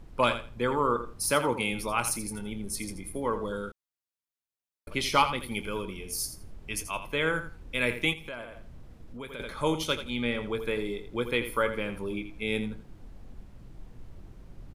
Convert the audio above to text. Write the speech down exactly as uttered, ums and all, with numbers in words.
But there were several games last season and even the season before where his shot-making ability is is up there. And I think that with a coach like Ime and with a with a Fred VanVleet in